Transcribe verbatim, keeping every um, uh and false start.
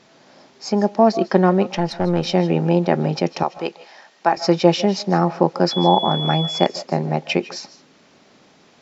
Singapore's economic transformation remained a major topic, but suggestions now focus more on mindsets than metrics.